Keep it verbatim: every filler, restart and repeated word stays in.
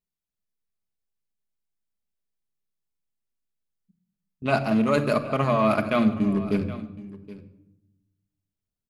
لا انا دلوقتي اكترها اكاونتنج وكده.